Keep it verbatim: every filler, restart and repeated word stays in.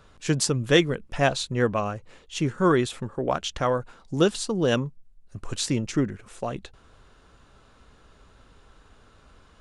Should some vagrant pass nearby, she hurries from her watchtower, lifts a limb, and puts the intruder to flight.